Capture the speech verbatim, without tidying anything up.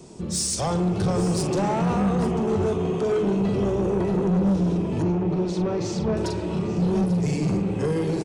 Sun comes down with a burning glow, mingles my sweat with the earth.